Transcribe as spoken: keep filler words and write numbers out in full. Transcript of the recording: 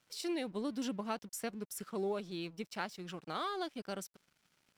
Що не було дуже багато псевдопсихології в дівчачих журналах, яка розп...